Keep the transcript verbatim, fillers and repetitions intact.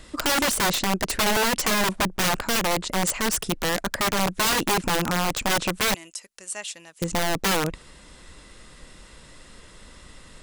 A conversation between the Town of Woodbine Cottage and his housekeeper occurred on the very evening on which Major Vernon took possession of his new abode.